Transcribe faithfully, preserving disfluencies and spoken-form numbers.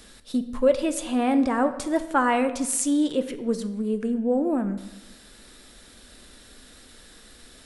He put his hand out to the fire to see if it was really warm.